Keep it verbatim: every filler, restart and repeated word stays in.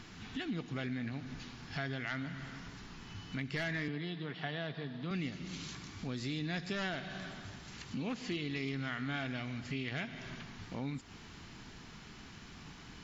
لم يقبل منه هذا العمل. من كان يريد الحياة الدنيا وزينتها نوفي إليهم أعمالهم فيها وهم